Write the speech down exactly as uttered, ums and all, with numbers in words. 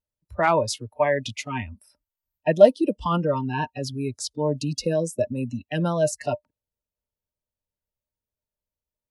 prowess required to triumph. I'd like you to ponder on that as we explore details that made the M L S Cup